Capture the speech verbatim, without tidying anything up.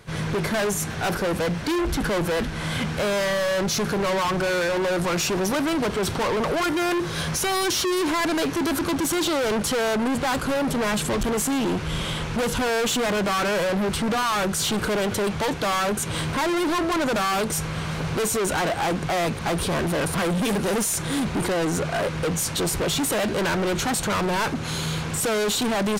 because of COVID, due to COVID, and she could no longer live where she was living, which was Portland, Oregon, so she had to make the difficult decision to move back home to Nashville, Tennessee. With her, she had her daughter and her two dogs. She couldn't take both dogs, had to leave home one of the dogs. This is, I, I, I, I can't verify any of this, because it's just what she said, and I'm going to trust her on that. So she had these